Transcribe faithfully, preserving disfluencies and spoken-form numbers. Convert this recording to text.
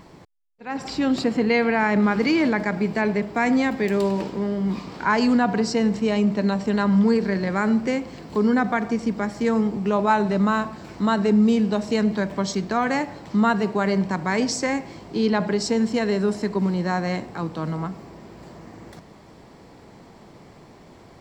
Traction se celebra en Madrid, en la capital de España, pero um, hay una presencia internacional muy relevante, con una participación global de más, más de mil doscientos expositores, más de cuarenta países y la presencia de doce comunidades autónomas.